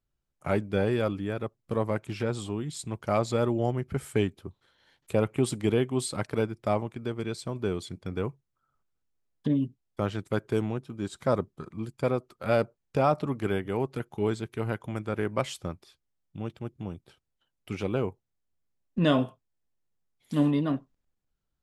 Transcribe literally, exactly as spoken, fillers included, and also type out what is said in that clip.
A ideia ali era provar que Jesus, no caso, era o homem perfeito, que era o que os gregos acreditavam que deveria ser um deus, entendeu? Sim. Então a gente vai ter muito disso. Cara, literatura, é, teatro grego é outra coisa que eu recomendaria bastante. Muito, muito, muito. Tu já leu? Não, não li não.